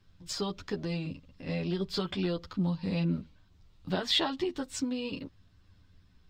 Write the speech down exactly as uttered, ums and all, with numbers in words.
לרצות כדי לרצות להיות כמוהן. ואז שאלתי את עצמי,